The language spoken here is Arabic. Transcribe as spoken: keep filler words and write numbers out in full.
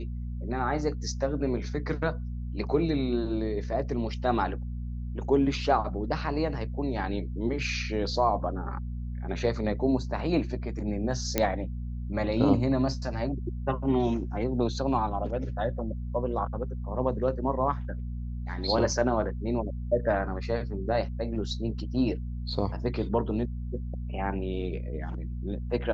ان انا عايزك تستخدم الفكره لكل ال- فئات المجتمع، لك- لكل الشعب. وده حاليا هيكون يعني مش صعب. انا انا شايف انه هيكون مستحيل فكره ان الناس يعني ملايين اه. هنا مثلا هيقدروا يستغنوا هيقدروا يستغنوا عن العربيات بتاعتهم مقابل العربيات الكهرباء دلوقتي مره واحده. يعني ولا صح. سنه ولا اتنين ولا ثلاثه، انا مش شايف ان ده يحتاج له سنين كتير. صح. ففكره برضو ان انت يعني يعني فكره